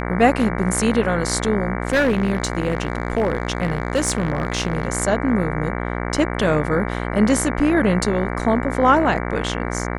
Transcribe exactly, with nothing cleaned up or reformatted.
Rebecca had been seated on a stool very near to the edge of the porch, and at this remark she made a sudden movement, tipped over, and disappeared into a clump of lilac bushes.